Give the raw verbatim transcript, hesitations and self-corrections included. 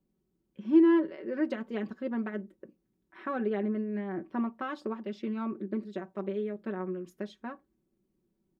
هنا رجعت يعني تقريبًا بعد حوالي يعني من ثمانية عشر لواحد وعشرين يوم البنت رجعت طبيعية وطلعوا من المستشفى.